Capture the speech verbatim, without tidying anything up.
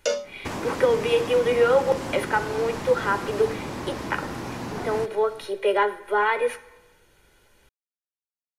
Porque o objetivo do jogo é ficar muito rápido e tal. Então eu vou aqui pegar várias